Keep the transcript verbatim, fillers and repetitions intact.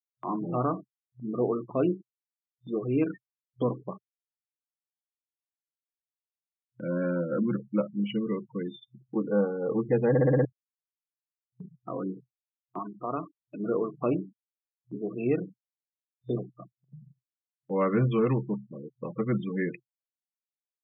عنترة، امرؤ القيس، زهير، طرفة. آه امرؤ لا مش امرؤ القيس. قول آه قول كده. أقول عنترة، امرؤ القيس، زهير، طرفة. هو بين زهير وطرفة بس أعتقد زهير.